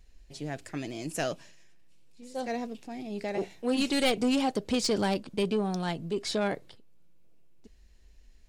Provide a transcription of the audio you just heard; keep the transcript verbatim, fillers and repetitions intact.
you have coming in. So you just so, gotta have a plan. You gotta. When you do that, do you have to pitch it like they do on like Big Shark?